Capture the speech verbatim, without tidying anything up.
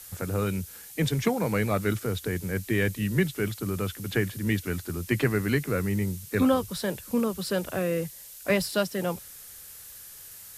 hvert fald havde en intention om at indrette velfærdsstaten, at det er de mindst velstillede, der skal betale til de mest velstillede. Det kan vel ikke være meningen? Eller? hundrede procent, hundrede procent. Og, og jeg synes også, det er enormt